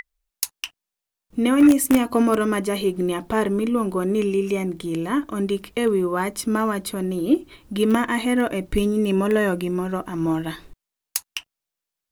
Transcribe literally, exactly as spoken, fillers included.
Ne onyis nyako moro ma jahigini apar miluongo ni Lilian Giller ondik e wi wach ma wacho ni, "Gima ahero e pinyni moloyo gimoro amora".